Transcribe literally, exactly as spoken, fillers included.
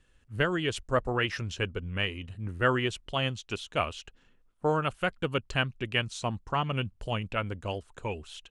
Various preparations had been made and various plans discussed for an effective attempt against some prominent point on the Gulf Coast.